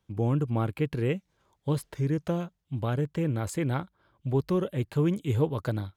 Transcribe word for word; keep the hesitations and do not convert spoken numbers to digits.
Bond market ᱨᱮ ᱚᱥᱛᱷᱤᱨᱚᱛᱟ ᱵᱟᱨᱮᱛᱮ ᱱᱟᱥᱮᱱᱟᱜ ᱵᱚᱛᱚᱨ ᱟᱹᱭᱠᱟᱹᱣᱤᱧ ᱮᱦᱚᱵ ᱟᱠᱟᱱᱟ ᱾